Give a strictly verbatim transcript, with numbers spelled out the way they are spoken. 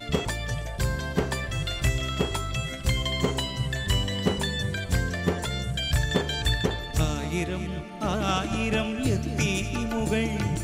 ആയിരം ആയിരം യതീമുകൾ